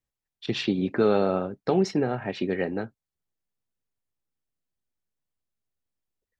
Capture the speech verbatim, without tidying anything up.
这是一个东西呢，还是一个人呢？